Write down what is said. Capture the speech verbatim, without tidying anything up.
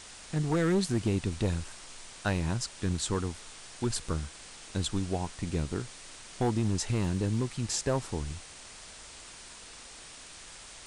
"And where is the gate of death?" I asked in a sort of whisper as we walked together, holding his hand and looking stealthily.